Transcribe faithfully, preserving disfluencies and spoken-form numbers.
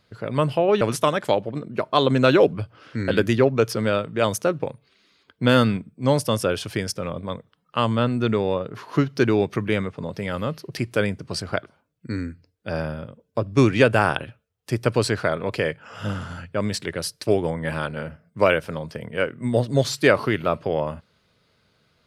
Man har, jag vill stanna kvar på ja, alla mina jobb. Mm. Eller det jobbet som jag blir anställd på. Men någonstans där så finns det nog att man använder då, skjuter då problemet på någonting annat och tittar inte på sig själv. Mm. Uh, att börja där. Titta på sig själv. Okej, okay, jag har misslyckats två gånger här nu. Vad är det för någonting? Jag, må, måste jag skylla på